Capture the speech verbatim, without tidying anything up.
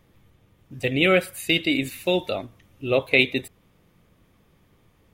The nearest city is Fulton, located